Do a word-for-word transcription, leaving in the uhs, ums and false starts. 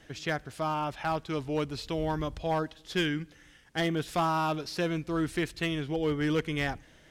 Chapter five, How to Avoid the Storm, Part two. Amos five, seven through fifteen is what we'll be looking at.